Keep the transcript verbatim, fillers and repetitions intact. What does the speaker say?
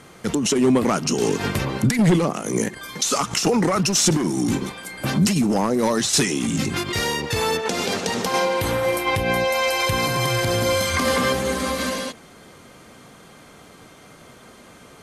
Katulad sa inyong mga radyo, dinhilang sa Aksyon Radyo Cebu, D Y R C.